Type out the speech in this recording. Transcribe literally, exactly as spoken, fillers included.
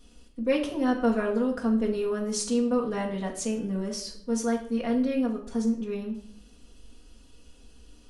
The breaking up of our little company when the steamboat landed at Saint Louis was like the ending of a pleasant dream.